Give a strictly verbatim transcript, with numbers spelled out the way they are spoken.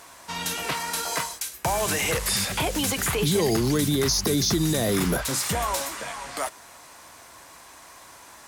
All the hits. Hit music station. Your radio station name. Let's go.